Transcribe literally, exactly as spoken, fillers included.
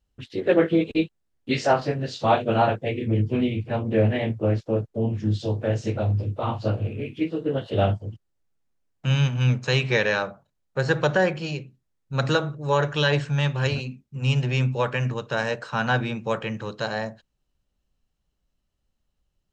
ठीक है, बट ठीक है, इस हिसाब से हमने स्वाद बना रखा है कि बिल्कुल ही एकदम जो है ना एम्प्लॉयज पर खून चूसो, पैसे कम तो काम सब है, ये चीजों के मैं खिलाफ हूँ। हम्म हम्म सही कह रहे हैं आप। वैसे पता है कि मतलब वर्क लाइफ में भाई नींद भी इम्पोर्टेंट होता है, खाना भी इम्पोर्टेंट होता है।